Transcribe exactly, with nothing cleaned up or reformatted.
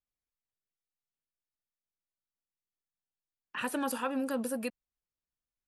حاسه مع صحابي ممكن اتبسط جدا.